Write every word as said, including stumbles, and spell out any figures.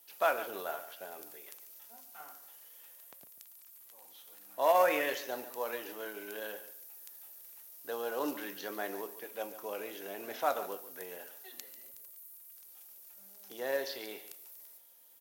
Spiders and larks down being. Oh yes, them quarries were, uh, there were hundreds of men worked at them quarries then. My father worked there. Yes, he...